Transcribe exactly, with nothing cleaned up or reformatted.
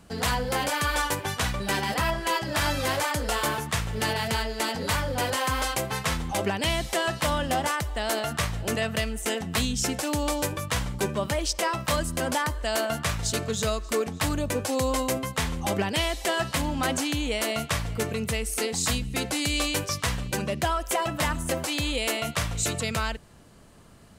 O planetă colorată, unde vrem să vii și tu, cu povești a fost odată și cu jocuri puru-pupu. O planetă cu magie, cu prințese și pitici, unde toți ar vrea să fie și cei mari